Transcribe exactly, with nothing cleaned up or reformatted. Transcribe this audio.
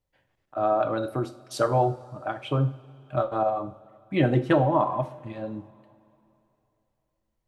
uh, or in the first several, actually, um, you know, they kill off, and